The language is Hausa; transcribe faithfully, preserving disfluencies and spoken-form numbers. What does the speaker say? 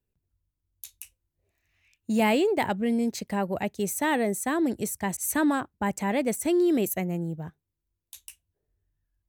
Yayin da a birnin Chicago ake sa ran samun iska sama ba tare da sanyi mai tsanani ba.